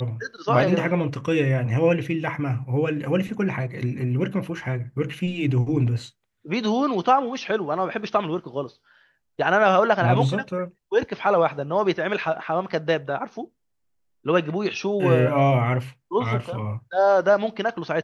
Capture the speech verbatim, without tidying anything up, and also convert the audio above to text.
طبعا. صدر صح يا وبعدين دي حاجه جدع. منطقيه، يعني هو اللي فيه اللحمه، وهو اللي هو اللي فيه كل حاجه. ال- الورك ما فيهوش حاجه، الورك فيه دهون بس. فيه دهون وطعمه مش حلو، انا ما بحبش طعم الورك خالص. يعني انا هقول لك، انا ما ممكن بالظبط. اكل اه. ورك في حاله واحده، ان هو بيتعمل ح- حمام كذاب ده، عارفه؟ اللي هو يجيبوه يحشوه اه، آه، عارف رز عارف والكلام اه. ده ده ممكن اكله ساعتها.